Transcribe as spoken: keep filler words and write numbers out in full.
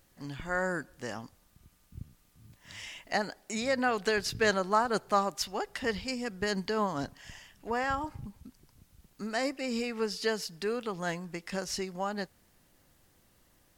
and heard them. And, you know, there's been a lot of thoughts, what could he have been doing? Well, maybe he was just doodling because he wanted